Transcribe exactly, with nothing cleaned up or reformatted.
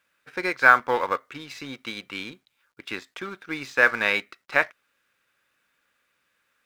specific example of a P C D D, which is two three seven eight tet